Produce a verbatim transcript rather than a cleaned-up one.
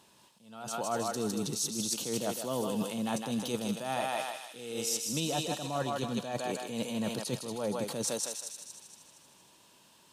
You know, that's what artists do. We just we just carry that flow, and, and I think giving back is me. I think I'm already giving back in, in a particular way because